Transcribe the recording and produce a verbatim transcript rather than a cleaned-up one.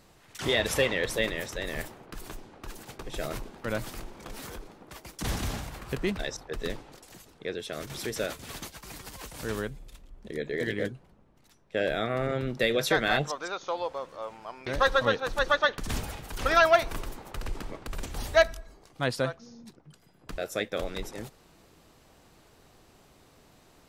Yeah, just stay near, stay near, stay near. You're chilling. We're done. fifty? Nice, fifty. You guys are chilling. Just reset. We're good. You're good, you're good, you're good. Okay, um, Day, what's your math? There's a solo above, um, I'm... Okay. Spike, spike, spike, spike, spike, spike, spike! twenty-nine, wait! Dead! Nice, Day. That's like the only team.